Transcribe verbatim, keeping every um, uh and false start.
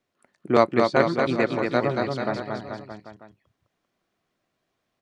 Lo apresaron y deportaron a España.